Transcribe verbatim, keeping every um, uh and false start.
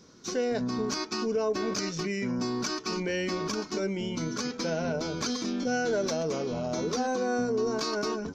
certo por algum desvio, no meio do caminho ficar. Lá, lá, lá, lá, lá, lá, lá.